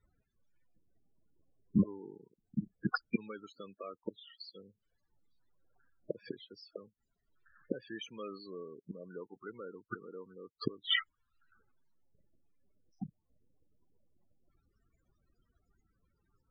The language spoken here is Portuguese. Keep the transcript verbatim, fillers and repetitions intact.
no, no meio dos tentáculos, sim. É fixe esse filme. É fixe, mas uh, não é melhor que o primeiro. O primeiro é o melhor de todos.